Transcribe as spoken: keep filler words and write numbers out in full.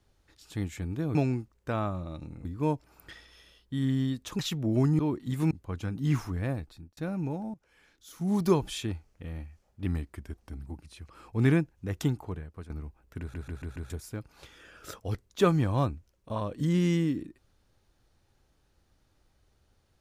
신청해 주셨는데요. 몽땅 이거 이 천구백십오 년도 이분 버전 이후에 진짜 뭐 수도 없이 예, 리메이크 됐던 곡이죠. 오늘은 넷킹콜의 버전으로 들으셨어요. 어쩌면 어, 이